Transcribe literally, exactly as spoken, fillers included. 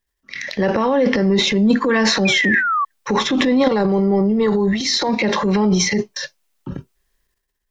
La parole est à Monsieur Nicolas Sansu, pour soutenir l'amendement numéro huit cent quatre-vingt-dix-sept.